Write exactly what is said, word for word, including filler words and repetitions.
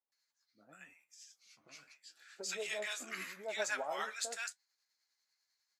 Nice. Nice. So, so you guys, you guys have wireless tests?